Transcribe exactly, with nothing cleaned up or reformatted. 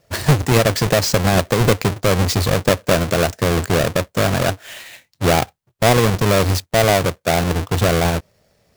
tiedäksi tässä näin, että itsekin toimin siis opettajana, tällä hetkellä lukio-opettajana ja, ja paljon tulee siis palautetta aina, kun kysellään,